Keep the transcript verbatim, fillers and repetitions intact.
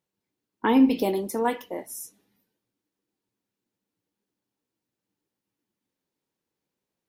I am beginning to like this.